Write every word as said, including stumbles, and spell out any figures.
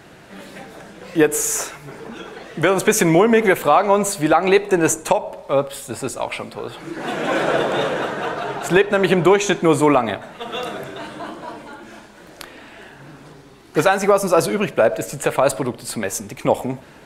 Jetzt wird uns ein bisschen mulmig. Wir fragen uns, wie lange lebt denn das Top... Ups, das ist auch schon tot. Es lebt nämlich im Durchschnitt nur so lange. Das Einzige, was uns also übrig bleibt, ist die Zerfallsprodukte zu messen, die Knochen.